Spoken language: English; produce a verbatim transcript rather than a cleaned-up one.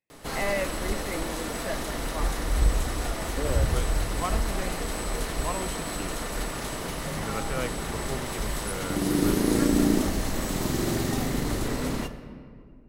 everything except my farm. Yeah, but why don't we why don't we shoot you? Because I feel like before we get into